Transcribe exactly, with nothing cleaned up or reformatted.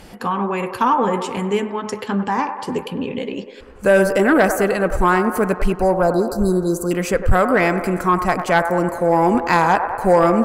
gone away to college and then want to come back to the community. Those interested in applying for the People Ready Communities Leadership Program can contact Jacqueline Corum at corum